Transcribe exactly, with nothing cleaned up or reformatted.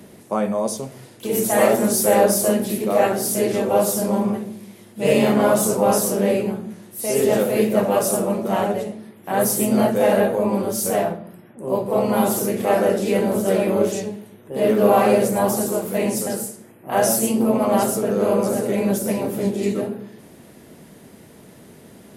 Pai nosso, que estais no céu, santificado seja o vosso nome. Venha a nós o vosso reino. Seja feita a vossa vontade, assim na terra como no céu. O pão nosso de cada dia nos dai hoje. Perdoai as nossas ofensas, assim como nós perdoamos a quem nos tem ofendido.